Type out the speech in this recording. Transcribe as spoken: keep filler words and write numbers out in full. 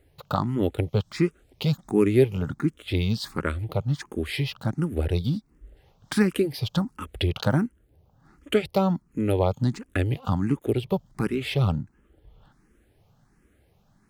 कम मौقن پیٹھ چھ کینٛہہ کورئیر لڑکہٕ چیز فراہم کرنٕچ کوٗشش کرنہٕ ورٲیی ٹریکنگ سسٹم اپ ڈیٹ کران۔ تۄہہ تام نہٕ واتنٕچ امہ عملہ کوٚرس بہٕ پریشان۔